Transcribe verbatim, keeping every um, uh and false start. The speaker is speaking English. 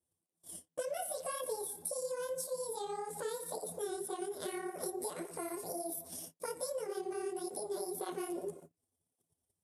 Number sequence is T one three zero five six nine seven L and date of birth is fourteenth November nineteen ninety-seven.